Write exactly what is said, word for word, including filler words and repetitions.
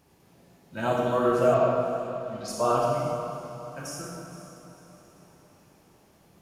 Now the word is out. You despise me, Esther?